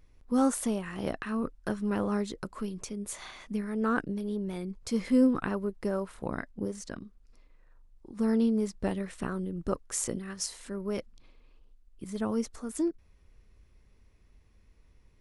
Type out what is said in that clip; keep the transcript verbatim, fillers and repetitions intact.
Well, say I, out of my large acquaintance, there are not many men to whom I would go for wisdom. Learning is better found in books, and as for wit, is it always pleasant?